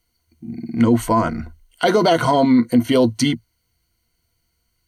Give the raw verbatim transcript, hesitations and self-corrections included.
no fun. I go back home and feel deep